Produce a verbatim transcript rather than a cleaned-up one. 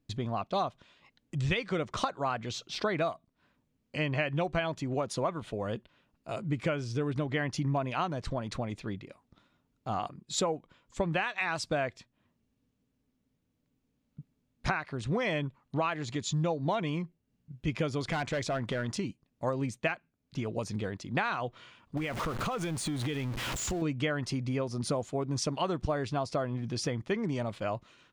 he's being lopped off. They could have cut Rodgers straight up and had no penalty whatsoever for it uh, because there was no guaranteed money on that twenty twenty-three deal. Um, so from that aspect, Packers win. Rodgers gets no money because those contracts aren't guaranteed, or at least that deal wasn't guaranteed. Now we have Kirk Cousins, who's getting fully guaranteed deals and so forth, and some other players now starting to do the same thing in the N F L.